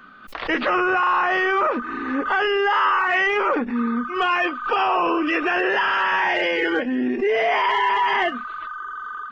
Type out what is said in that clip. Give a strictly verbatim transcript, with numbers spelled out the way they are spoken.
It's alive! Alive! My phone is alive! Yes!